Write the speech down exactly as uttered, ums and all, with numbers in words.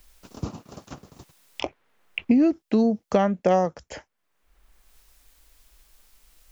ютуб контакт